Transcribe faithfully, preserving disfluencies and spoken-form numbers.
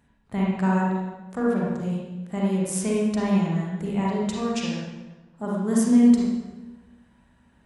Thank God fervently that he had saved Diana the added torture of listening to